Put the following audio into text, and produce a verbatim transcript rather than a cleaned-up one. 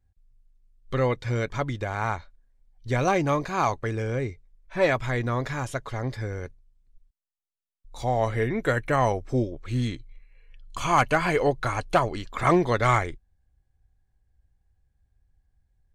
โปรดเถิดพระบิดาอย่าไล่น้องข้าออกไปเลยให้อภัยน้องข้าสักครั้งเถิดข้าเห็นแก่เจ้าผู้พี่ข้าจะให้โอกาสเจ้าอีกครั้งก็ได้